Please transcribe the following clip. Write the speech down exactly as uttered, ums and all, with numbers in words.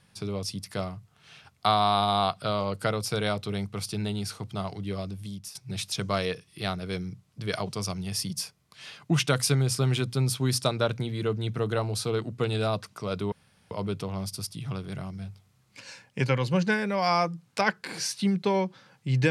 dvacet a uh, karoseria Touring prostě není schopná udělat víc, než třeba je, já nevím, dvě auta za měsíc. Už tak si myslím, že ten svůj standardní výrobní program museli úplně dát k ledu, aby tohle to stíhali vyrábět. Je to rozmožné, no a tak s tímto jdeme